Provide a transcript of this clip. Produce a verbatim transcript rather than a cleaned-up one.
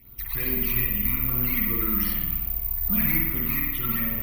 Sentient human evolution. Many predicted